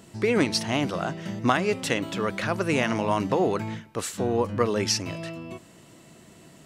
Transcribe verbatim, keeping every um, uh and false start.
Experienced handler may attempt to recover the animal on board before releasing it.